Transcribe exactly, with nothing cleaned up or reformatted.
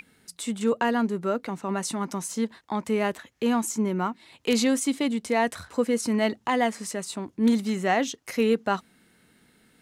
Studio Alain Debock en formation intensive en théâtre et en cinéma. Et j'ai aussi fait du théâtre professionnel à l'association Mille Visages, créée par